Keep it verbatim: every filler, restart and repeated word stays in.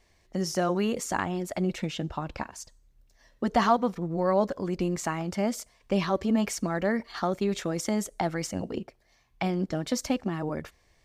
the Zoe Science and Nutrition podcast. With the help of world-leading scientists, they help you make smarter, healthier choices every single week. And don't just take my word.